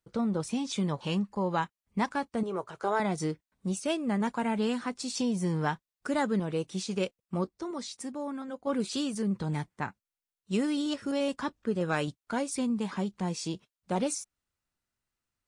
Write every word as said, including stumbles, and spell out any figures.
ほとんど選手の変更はなかったにもかかわらず、にせんななからゼロはちシーズンは、クラブの歴史で最も失望の残るシーズンとなった。ユーイーエフエー カップではいっかい戦で敗退し、ダレス